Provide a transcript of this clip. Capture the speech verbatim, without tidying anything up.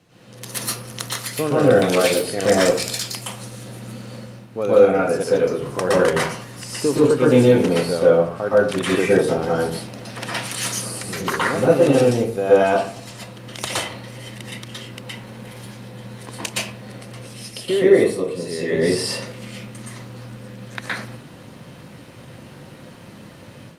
I was wondering why this came out, whether or not it said it was recording. Still pretty new to me, so hard to be sure sometimes. Nothing underneath that. Curious looking series.